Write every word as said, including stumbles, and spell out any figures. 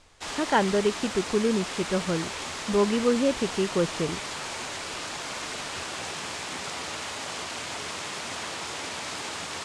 কাণ্ড দেখি টুকুলো নিশ্চিত হল বগী বুঢ়ীয়ে ঠিকেই কৈছিল।